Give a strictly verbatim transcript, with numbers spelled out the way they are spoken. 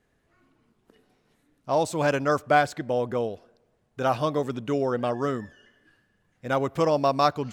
I also had a Nerf basketball goal that I hung over the door in my room. And I would put on my Michael